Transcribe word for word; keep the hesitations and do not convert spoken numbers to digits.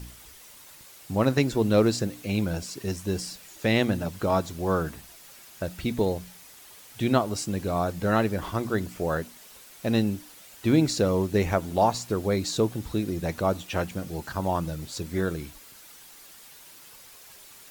One of the things we'll notice in Amos is this famine of God's word, that people do not listen to God. They're not even hungering for it. And in doing so, they have lost their way so completely that God's judgment will come on them severely.